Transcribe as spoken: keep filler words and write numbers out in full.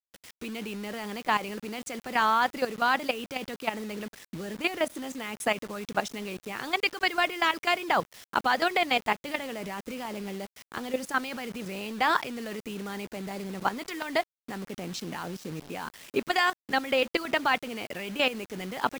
പിന്നെ ഡിന്നർ അങ്ങനെ കാര്യങ്ങൾ. പിന്നെ ചിലപ്പോൾ രാത്രി ഒരുപാട് ലേറ്റ് ആയിട്ടൊക്കെ ആണെന്നുണ്ടെങ്കിലും വെറുതെ ഒരു രസത്തിന് സ്നാക്സ് ആയിട്ട് പോയിട്ട് ഭക്ഷണം കഴിക്കുക, അങ്ങനത്തെയൊക്കെ പരിപാടിയുള്ള ആൾക്കാരുണ്ടാവും. അപ്പോൾ അതുകൊണ്ട് തന്നെ തട്ടുകടകൾ രാത്രി കാലങ്ങളിൽ അങ്ങനെ ഒരു സമയപരിധി വേണ്ട എന്നുള്ളൊരു തീരുമാനം ഇപ്പം എന്തായാലും ഇങ്ങനെ വന്നിട്ടുള്ളതുകൊണ്ട് നമുക്ക് ടെൻഷൻ്റെ ആവശ്യമില്ല. ഇപ്പതാ നമ്മുടെ എട്ടുകൂട്ടം പാട്ട് ഇങ്ങനെ റെഡി ആയി നിൽക്കുന്നുണ്ട്. അപ്പോൾ